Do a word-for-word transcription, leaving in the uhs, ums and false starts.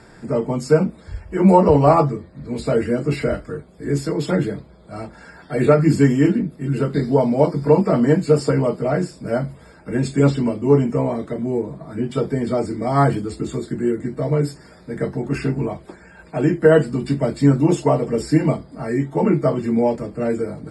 O que estava acontecendo? Eu moro ao lado de um sargento Shepard. Esse é o sargento. Tá? Aí já avisei ele, ele já pegou a moto, prontamente já saiu atrás, né? A gente tem a filmadora, então acabou, a gente já tem já as imagens das pessoas que veio aqui e tal, mas daqui a pouco eu chego lá. Ali perto do Tipatinha, duas quadras para cima, aí como ele estava de moto atrás da...